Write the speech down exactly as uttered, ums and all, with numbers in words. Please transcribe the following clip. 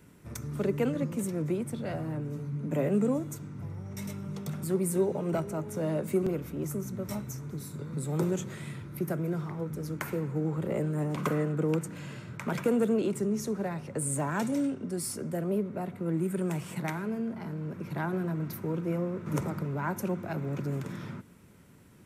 Voor de kinderen kiezen we beter uh, bruin brood. Sowieso omdat dat uh, veel meer vezels bevat. Dus gezonder. Vitaminegehalte is ook veel hoger in uh, bruin brood. Maar kinderen eten niet zo graag zaden. Dus daarmee werken we liever met granen. En granen hebben het voordeel, die pakken water op en worden